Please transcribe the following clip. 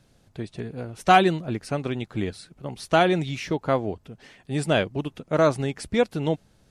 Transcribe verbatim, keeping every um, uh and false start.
То есть э, Сталин Александра Никлеса, потом Сталин еще кого-то. Не знаю, будут разные эксперты, но